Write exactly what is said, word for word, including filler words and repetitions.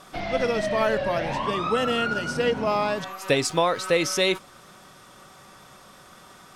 Look at those firefighters. They went in, they saved lives. Stay smart, stay safe.